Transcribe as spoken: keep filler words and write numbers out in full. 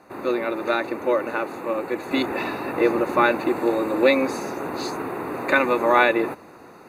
Building out of the back, important to have uh, good feet, able to find people in the wings, just kind of a variety.